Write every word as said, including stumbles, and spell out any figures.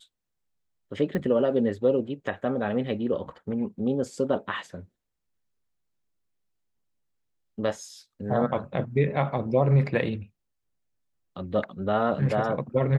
ففكرة الولاء بالنسبة له دي بتعتمد على مين هيجيله أكتر، مين مين الصدى الأحسن. بس إنما أقدرني تلاقيني، الض- ده مش ده هتقدرني